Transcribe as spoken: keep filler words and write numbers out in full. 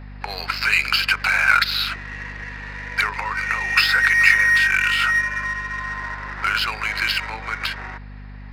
all things to pass. There are no second chances. There's only this moment